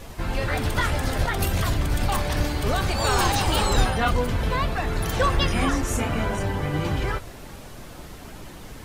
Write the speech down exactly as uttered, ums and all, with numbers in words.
Double. Ten seconds.